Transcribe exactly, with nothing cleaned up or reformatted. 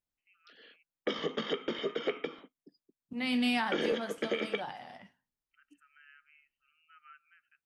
नहीं नहीं, आतिफ असलम नहीं गाया है।